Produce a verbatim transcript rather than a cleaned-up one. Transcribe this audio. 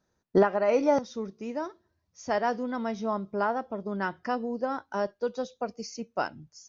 La graella de sortida serà d'una major amplada per donar cabuda a tots els participants.